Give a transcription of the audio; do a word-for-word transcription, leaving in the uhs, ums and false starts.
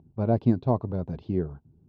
but I can't talk about that here.